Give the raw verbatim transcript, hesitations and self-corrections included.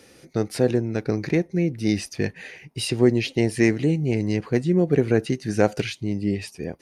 нацелен на конкретные действия, и сегодняшнее заявление необходимо превратить в завтрашние действия.